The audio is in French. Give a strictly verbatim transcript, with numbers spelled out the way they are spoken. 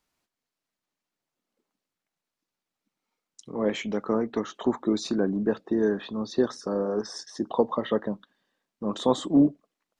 Ouais, je suis d'accord avec toi. Je trouve que aussi la liberté euh, financière, ça, c'est propre à chacun. Dans le sens où